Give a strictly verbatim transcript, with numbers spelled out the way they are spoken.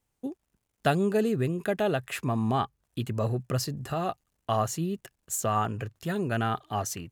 तङ्गलिवेङ्कटलक्ष्मम्म इति बहुप्रसिद्धा आसीत् सा नृत्याङ्गना आसीत्